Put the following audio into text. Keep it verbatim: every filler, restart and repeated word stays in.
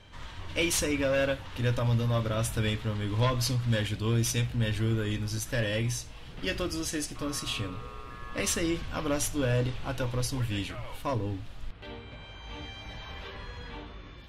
É isso aí, galera. Queria estar mandando um abraço também para o meu amigo Robson, que me ajudou e sempre me ajuda aí nos easter eggs, e a todos vocês que estão assistindo. É isso aí, abraço do L, até o próximo vídeo. Falou!